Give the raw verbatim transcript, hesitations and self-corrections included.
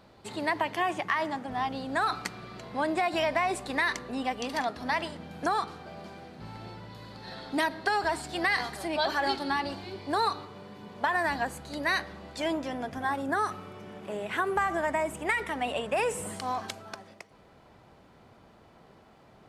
好きな高橋愛の隣のもんじゃ揚げが大好きな新垣梨沙の隣の納豆が好きなくすみこはるの隣のバナナが好きなじゅんじゅんの隣の、えー、ハンバーグが大好きな亀井絵里です。